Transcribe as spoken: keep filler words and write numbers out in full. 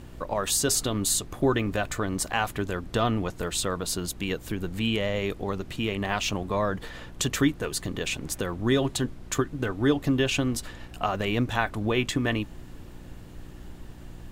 Are systems supporting veterans after they're done with their services, be it through the V A or the P A National Guard, to treat those conditions. They're real, to, tr they're real conditions. Uh, they impact way too many